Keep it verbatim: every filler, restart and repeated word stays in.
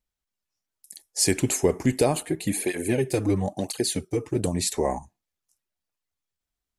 C'est toutefois Plutarque qui fait véritablement entrer ce peuple dans l'histoire.